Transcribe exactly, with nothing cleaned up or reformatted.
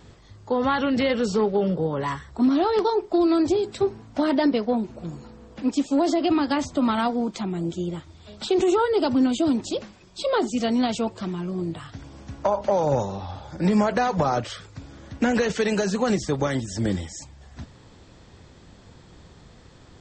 Komatu ndiyetu zokongola. Kumalawi konkuno ndithu kwadambe konkuno. Nchifukwa chake makasitomala akuthamangira. Chinthu chooneka bwino chonchi chimadzitanira chokha malonda. Oh oh, ni madabwa atu. Nanga ife tingazikwanise bwanji zimenezi.